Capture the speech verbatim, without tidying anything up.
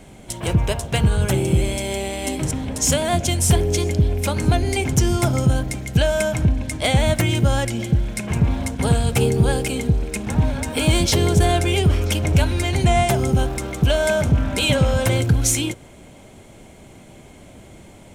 Your pepe no rest. Searching, searching for money to overflow. Everybody working, working. Issues everywhere keep coming, they overflow. Me ole kusi.